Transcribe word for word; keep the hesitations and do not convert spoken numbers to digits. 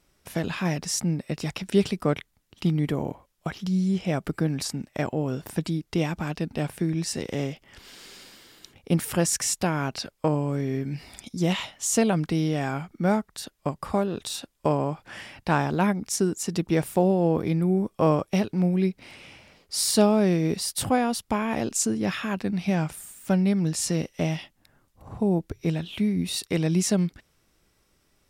fald har jeg det sådan, at jeg kan virkelig godt lide nytår, og lige her begyndelsen af året, fordi det er bare den der følelse af en frisk start, og øh, ja, selvom det er mørkt og koldt, og der er lang tid til det bliver forår endnu, og alt muligt, så, øh, så tror jeg også bare altid, jeg har den her fornemmelse af håb eller lys, eller ligesom